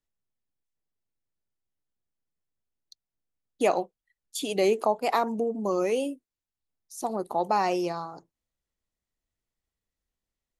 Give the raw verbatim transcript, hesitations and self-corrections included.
Kiểu chị đấy có cái album mới, xong rồi có bài ờ,